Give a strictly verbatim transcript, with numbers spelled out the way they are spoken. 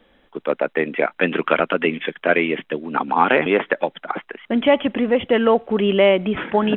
cu toată atenția, pentru că rata de infectare este una mare, este opt astăzi. În ceea ce privește locurile disponibile